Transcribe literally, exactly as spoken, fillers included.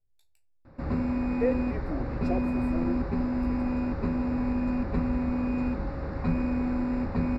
Eight people dey chop fufu.